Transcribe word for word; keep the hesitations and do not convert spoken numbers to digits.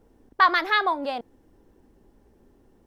ประมาณห้าโมงเย็น